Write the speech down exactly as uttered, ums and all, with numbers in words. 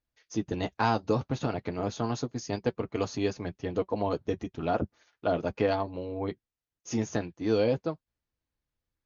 Si tenés a dos personas que no son lo suficiente, ¿porque lo sigues metiendo como de titular? La verdad queda muy sin sentido esto.